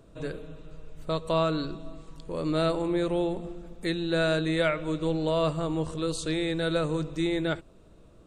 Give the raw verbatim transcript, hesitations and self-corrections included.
فقال: وما أمروا إلا ليعبدوا الله مخلصين له الدين